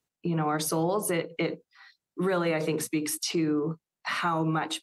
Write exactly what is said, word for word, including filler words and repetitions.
you know, our souls, it, it really, I think, speaks to how much